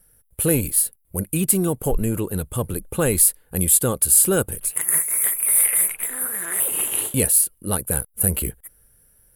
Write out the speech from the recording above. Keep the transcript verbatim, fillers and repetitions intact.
Please, when eating your pot noodle in a public place and you start to slurp it. Yes, like that, thank you.